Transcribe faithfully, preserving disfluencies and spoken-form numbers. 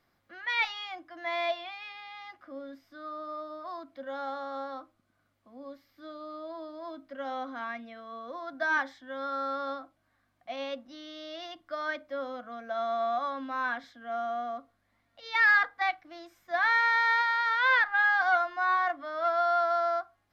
Mayink mayink усутро, усутро ганю дашро, egyik ajtóról a másra. Jártak vissza Rómába,